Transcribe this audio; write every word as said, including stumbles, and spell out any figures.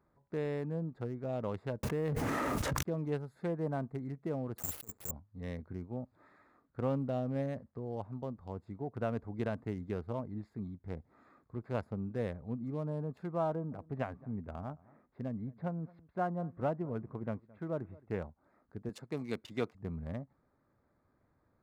때는 저희가 러시아 때 첫 경기에서 스웨덴한테 일 대 영으로 졌었죠. 예, 그리고 그런 다음에 또 한 번 더 지고 그 다음에 독일한테 이겨서 일 승 이 패 그렇게 갔었는데 이번에는 출발은 나쁘지 않습니다. 지난 이천십사 년 브라질 월드컵이랑 출발이 비슷해요. 그때 첫 경기가 비겼기 때문에